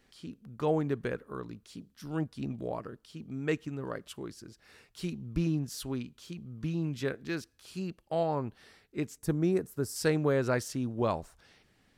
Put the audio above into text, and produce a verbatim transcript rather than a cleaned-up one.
Keep going to bed early. Keep drinking water. Keep making the right choices. Keep being sweet. Keep being gentle. Just keep on. It's to me, it's the same way as I see wealth.